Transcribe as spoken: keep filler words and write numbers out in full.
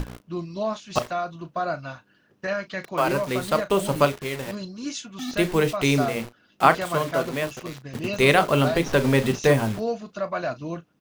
do nosso estado do Paraná. Terra que acolheu a família Kunde no início do século passado, आठ सौ तक में तेरह Olympic तक में जीते हैं।